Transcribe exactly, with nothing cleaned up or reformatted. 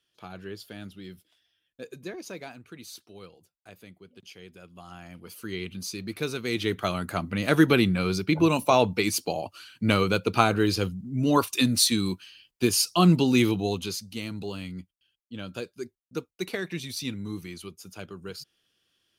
Padres fans, we've, dare I say, gotten pretty spoiled, I think, with the trade deadline, with free agency, because of A J Preller and company. Everybody knows it. People who don't follow baseball know that the Padres have morphed into this unbelievable, just gambling, you know, the, the, the, the characters you see in movies with the type of risk